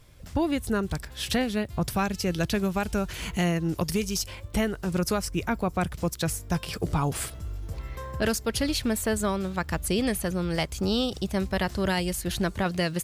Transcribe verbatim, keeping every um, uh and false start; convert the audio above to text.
Powiedz nam tak szczerze, otwarcie, dlaczego warto e, odwiedzić ten wrocławski aquapark podczas takich upałów. Rozpoczęliśmy sezon wakacyjny, sezon letni i temperatura jest już naprawdę